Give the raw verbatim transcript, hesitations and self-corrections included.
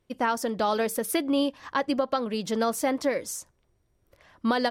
one thousand dollars sa Sydney at iba pang regional centers. Malaki